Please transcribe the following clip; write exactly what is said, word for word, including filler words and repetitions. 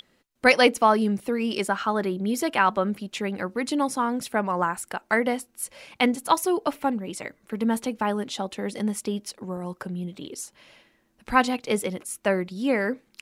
Bright Lights Volume three is a holiday music album featuring original songs from Alaska artists, and it's also a fundraiser for domestic violence shelters in the state's rural communities. The project is in its third year,